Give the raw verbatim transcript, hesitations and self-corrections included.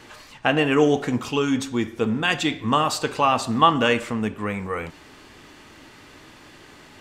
And then it all concludes with the Magic Masterclass Monday from the Green Room.